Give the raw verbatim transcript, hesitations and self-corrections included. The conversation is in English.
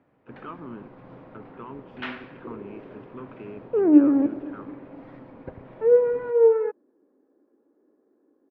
The government of Dongxi County is located in Yaoyu Town.